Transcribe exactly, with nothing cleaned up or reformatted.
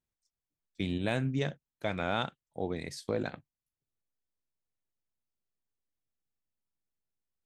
Finlandia, Canadá o Venezuela.